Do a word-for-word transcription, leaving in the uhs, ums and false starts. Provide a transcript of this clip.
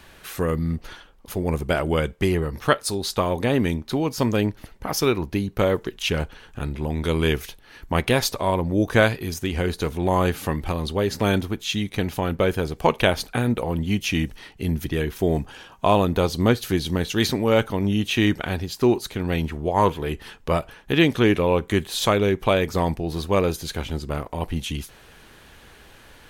from, for want of a better word, beer and pretzel style gaming towards something perhaps a little deeper, richer and longer lived. My guest, Arlen Walker, is the host of Live from Pellam's Wasteland, which you can find both as a podcast and on YouTube in video form. Arlen does most of his most recent work on YouTube, and his thoughts can range wildly, but they do include a lot of good solo play examples as well as discussions about R P Gs.